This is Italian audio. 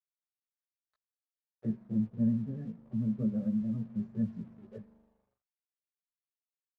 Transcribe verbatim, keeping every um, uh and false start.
E come vengono queste